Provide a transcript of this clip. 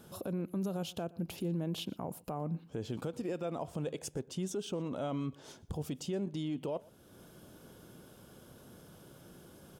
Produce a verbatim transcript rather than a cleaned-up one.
in unserer Stadt mit vielen Menschen aufbauen. Sehr schön. Könntet ihr dann auch von der Expertise schon ähm, profitieren, die dort